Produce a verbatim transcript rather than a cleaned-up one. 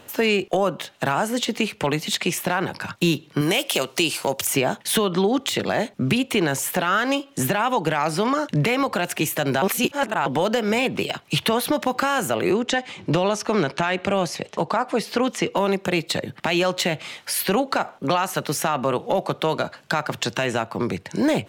sastoji od različitih političkih stranaka i neke od tih opcija su odlučile biti na strani zdravog razuma, demokratskih standarda, slobode medija. I to smo pokazali jučer dolaskom na taj prosvjed. O kakvoj struci oni pričaju? Pa jel će struka glasati u Saboru oko toga kakav će taj zakon biti? Ne.